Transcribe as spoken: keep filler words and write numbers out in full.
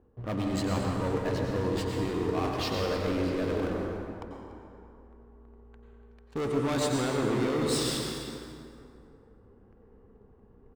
Probably use it on the boat as opposed to off the shore like I use the other one. So if you've watched my other videos,